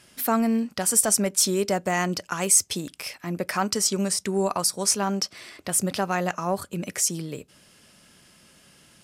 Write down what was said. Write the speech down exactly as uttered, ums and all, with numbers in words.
Fangen, das ist das Metier der Band Ice Peak, ein bekanntes junges Duo aus Russland, das mittlerweile auch im Exil lebt.